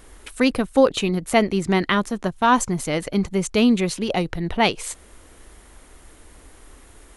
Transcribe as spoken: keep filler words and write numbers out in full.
A freak of fortune had sent these men out of the fastnesses into this dangerously open place.